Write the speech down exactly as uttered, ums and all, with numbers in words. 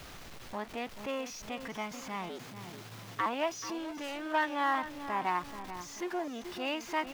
お徹底してください。怪しい電話があったらすぐに警察